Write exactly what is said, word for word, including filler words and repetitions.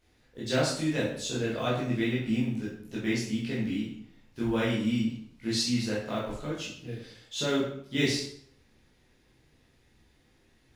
Adjust to that so that I can develop him the, the best he can be, the way he receives that type of coaching. Yes. So, yes,